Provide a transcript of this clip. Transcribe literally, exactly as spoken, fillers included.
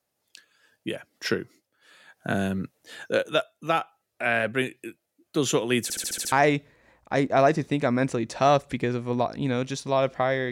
Yeah, true. Um, that that uh, bring, does sort of lead to. I, I I like to think I'm mentally tough because of a lot, you know, just a lot of prior